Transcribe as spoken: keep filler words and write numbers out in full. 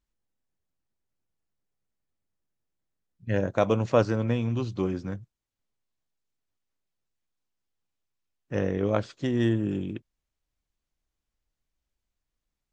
É, acaba não fazendo nenhum dos dois, né? É, eu acho que